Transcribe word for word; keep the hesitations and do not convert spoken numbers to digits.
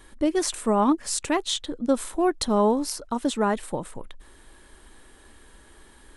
Biggest Frog stretched the four toes of his right forefoot.